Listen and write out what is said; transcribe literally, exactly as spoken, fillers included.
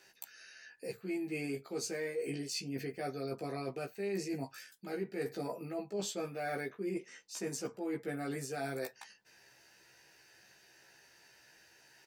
E quindi cos'è il significato della parola battesimo? Ma ripeto, non posso andare qui senza poi penalizzare